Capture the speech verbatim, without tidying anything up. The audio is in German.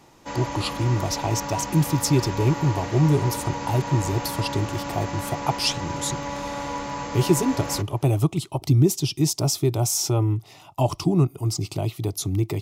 Buch geschrieben, was heißt das infizierte Denken, warum wir uns von alten Selbstverständlichkeiten verabschieden müssen. Welche sind das und ob er da wirklich optimistisch ist, dass wir das ähm, auch tun und uns nicht gleich wieder zum Nickerchen